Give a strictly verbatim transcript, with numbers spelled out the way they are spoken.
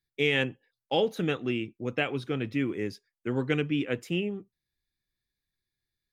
And ultimately, what that was going to do is there were going to be a team